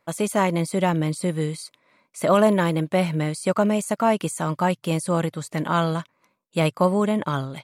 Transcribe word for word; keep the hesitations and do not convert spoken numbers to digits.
sisäinen sydämen syvyys, se olennainen pehmeys, joka meissä kaikissa on kaikkien suoritusten alla, jäi kovuuden alle.